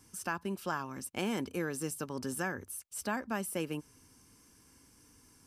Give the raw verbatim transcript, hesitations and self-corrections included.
stopping flowers, and irresistible desserts. Start by saving